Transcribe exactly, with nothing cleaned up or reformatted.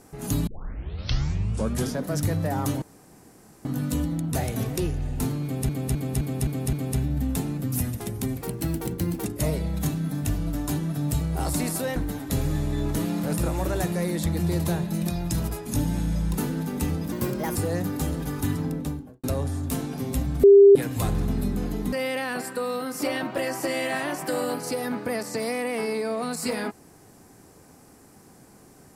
Porque sepas que te amo, baby. Hey. Así suena nuestro amor de la calle, chiquitita. La C, dos y el cuatro. Serás tú, siempre serás tú, siempre seré yo, siempre.